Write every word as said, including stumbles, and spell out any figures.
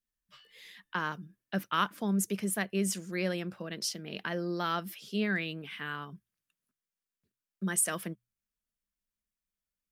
um, of art forms, because that is really important to me. I love hearing how myself and